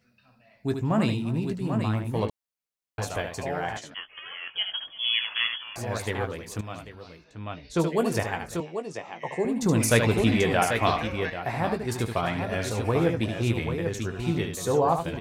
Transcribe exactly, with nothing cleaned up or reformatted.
With money, you need to be mindful of aspects of your actions as they relate to money. So what is a habit? So what is a habit? According to encyclopedia dot com, a habit is defined as a way of behaving that is repeated so often